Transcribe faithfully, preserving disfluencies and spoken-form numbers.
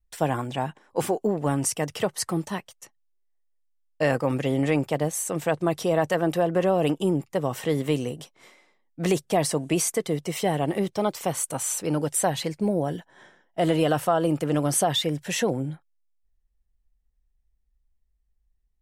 varandra och få oönskad kroppskontakt. Ögonbryn rynkades som för att markera att eventuell beröring inte var frivillig. Blickar såg bistert ut i fjärran utan att fästas vid något särskilt mål, eller i alla fall inte vid någon särskild person.